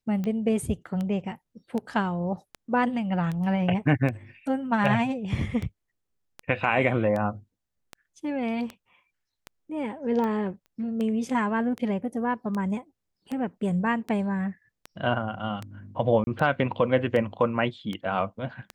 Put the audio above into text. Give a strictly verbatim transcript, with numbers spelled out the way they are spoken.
เหมือนเป็นเบสิกของเด็กอะภูเขาบ้านหนึ่งหลังอะไรเงี้ยต้นไม้ คล้ายๆกันเลยครับใช่ไหมเนี่ยเวลามีวิชาวาดรูปทีไรก็จะวาดประมาณเนี้ยแค่แบบเปลี่ยนบ้านไปมาอ่าอ่าของผมถ้าเป็นคนก็จะเป็นคนไม้ขีดอะครับ